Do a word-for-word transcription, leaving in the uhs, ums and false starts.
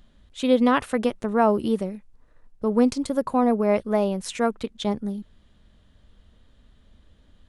She did not forget the roe either, but went into the corner where it lay and stroked it gently.